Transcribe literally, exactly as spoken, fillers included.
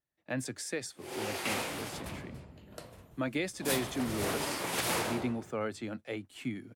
and successful in the twenty-first century. My guest today is Jim Rodas, the leading authority on A Q